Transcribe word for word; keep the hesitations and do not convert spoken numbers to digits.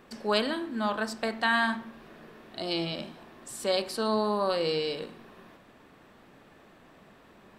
escuela, no respeta eh, sexo, eh,